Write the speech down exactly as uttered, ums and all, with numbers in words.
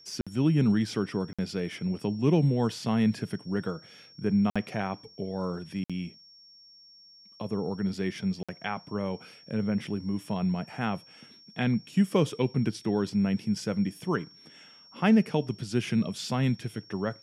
civilian research organization with a little more scientific rigor than NICAP or the other organizations like APRO and eventually MUFON might have. And Q F O S opened its doors in nineteen seventy-three. Hynek held the position of scientific director